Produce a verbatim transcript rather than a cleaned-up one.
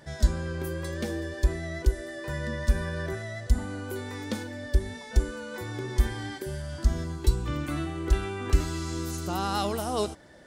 สาวเล่า